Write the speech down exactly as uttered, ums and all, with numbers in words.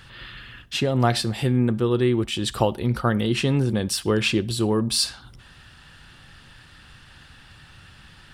She unlocks some hidden ability, which is called Incarnations, and it's where she absorbs